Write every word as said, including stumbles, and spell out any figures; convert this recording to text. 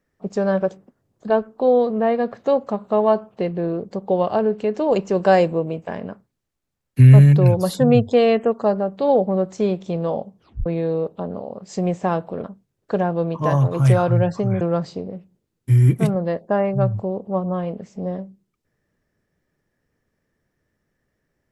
一応なんか、学校、大学と関わってるとこはあるけど、一応外部みたいな。うあーん、と、まあ、趣そう。味系とかだと、ほんと地域の、そういう、あの、趣味サークル、クラブみたいなああ、のがはいは一応あるらしい、いはらしいです。い。えー、え、なので、大うん学はないんですね。